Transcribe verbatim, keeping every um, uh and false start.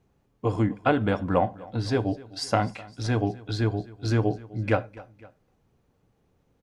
Rue Albert Blanc, zéro cinq zéro zéro zéro Gap